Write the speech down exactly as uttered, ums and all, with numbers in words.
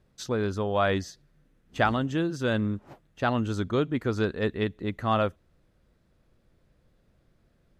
Obviously, there's always challenges, and challenges are good because it, it, it, it kind of